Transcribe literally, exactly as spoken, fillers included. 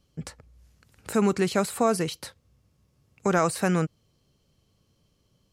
Vermutlich aus Vorsicht oder aus Vernunft.